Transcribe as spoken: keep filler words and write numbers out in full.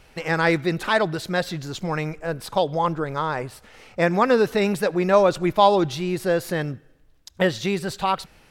And I've entitled this message this morning, it's called Wandering Eyes. And one of the things that we know as we follow Jesus and as Jesus talks